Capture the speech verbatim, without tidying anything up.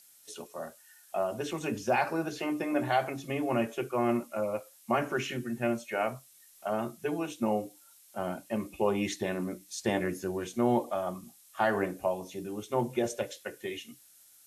so far. Uh, this was exactly the same thing that happened to me when I took on uh, my first superintendent's job. Uh, there was no uh, employee standard, standards. There was no um, hiring policy. There was no guest expectation.